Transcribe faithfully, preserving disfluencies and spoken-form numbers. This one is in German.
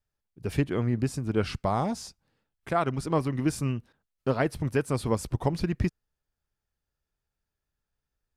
Da fehlt irgendwie ein bisschen so der Spaß. Klar, du musst immer so einen gewissen Reizpunkt setzen, dass du was bekommst für die P C.